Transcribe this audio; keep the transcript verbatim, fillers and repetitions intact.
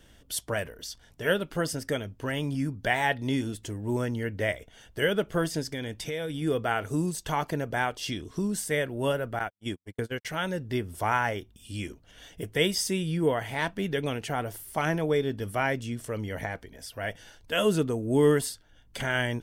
spreaders. They're the person that's going to bring you bad news to ruin your day. They're the person that's going to tell you about who's talking about you, who said what about you, because they're trying to divide you. If they see you are happy, they're going to try to find a way to divide you from your happiness, right? Those are the worst kind